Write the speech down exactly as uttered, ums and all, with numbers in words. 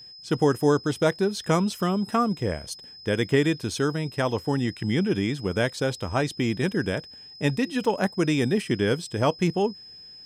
Support for Perspectives comes from Comcast, dedicated to serving California communities with access to high-speed internet and digital equity initiatives to help people